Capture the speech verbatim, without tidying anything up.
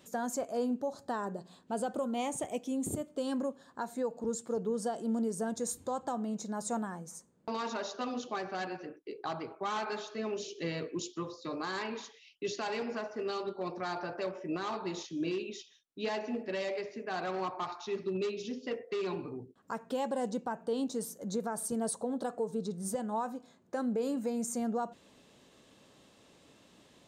A substância é importada, mas a promessa é que em setembro a Fiocruz produza imunizantes totalmente nacionais. Nós já estamos com as áreas adequadas, temos eh, os profissionais, estaremos assinando o contrato até o final deste mês e as entregas se darão a partir do mês de setembro. A quebra de patentes de vacinas contra a covid dezenove também vem sendo a